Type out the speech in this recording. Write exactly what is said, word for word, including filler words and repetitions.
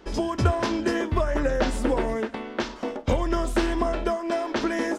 Put down the violence, boy. Oh no, simmer down and please